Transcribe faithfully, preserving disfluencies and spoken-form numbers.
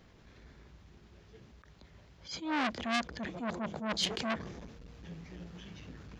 синий трактор и попутчики.